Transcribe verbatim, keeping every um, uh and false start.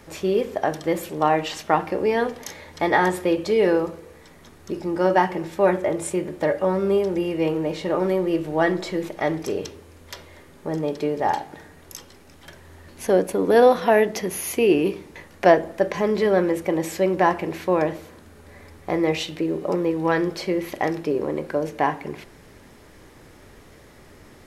teeth of this large sprocket wheel, and as they do, you can go back and forth and see that they're only leaving, they should only leave one tooth empty when they do that. So it's a little hard to see, but the pendulum is going to swing back and forth, and there should be only one tooth empty when it goes back and forth.